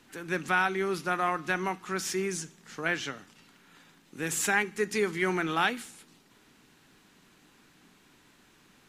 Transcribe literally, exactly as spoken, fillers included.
the values that our democracies treasure: the sanctity of human life,